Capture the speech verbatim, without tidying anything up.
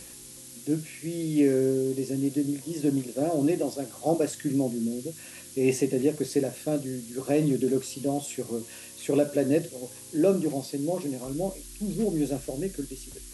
depuis euh, les années deux mille dix deux mille vingt, on est dans un grand basculement du monde. Et c'est-à-dire que c'est la fin du, du règne de l'Occident sur, sur la planète. L'homme du renseignement, généralement, est toujours mieux informé que le décideur.